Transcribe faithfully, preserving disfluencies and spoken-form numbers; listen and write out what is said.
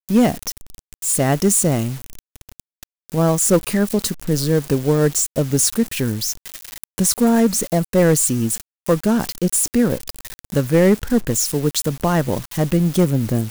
Yet, sad to say, while so careful to preserve the words of the Scriptures, the scribes and Pharisees forgot its spirit, the very purpose for which the Bible had been given them.